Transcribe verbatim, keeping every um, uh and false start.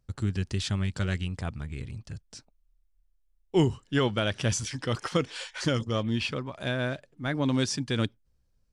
a küldetés, amelyik a leginkább megérintett. Ú, uh, jó, belekezdünk akkor ebbe a műsorba. Megmondom őszintén, hogy